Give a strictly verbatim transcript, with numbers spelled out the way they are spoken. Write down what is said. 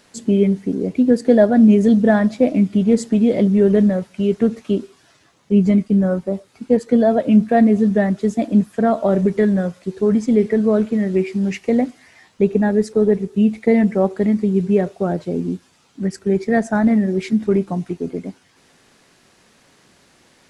Superior inferior, ठीक है। उसके अलावा नेजल ब्रांच है इंटीरियर सुपीरियर एल्वियोलर नर्व की, ये टूथ की रीजन की नर्व है, ठीक है। उसके अलावा इंट्रा नेजल ब्रांचेस हैं इंफ्रा ऑर्बिटल नर्व की, थोड़ी सी लेटरल वॉल की नर्वेशन मुश्किल है, लेकिन आप इसको अगर रिपीट करें ड्रॉ करें तो ये भी आपको आ जाएगी। वेस्कुलेचर आसान है, नर्वेशन थोड़ी कॉम्प्लिकेटेड है।